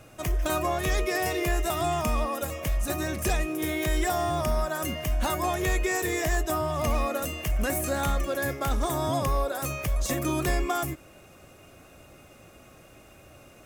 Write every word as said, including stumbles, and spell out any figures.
هوای گریه دارم ز دلتنگی یارم، هوای گریه دارم مثل ابر بهارم. چگونه من